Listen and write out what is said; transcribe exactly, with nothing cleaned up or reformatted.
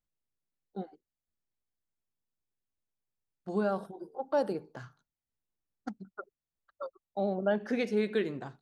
어, 뭐야, 거기 꼭 가야 되겠다. 어, 난 그게 제일 끌린다.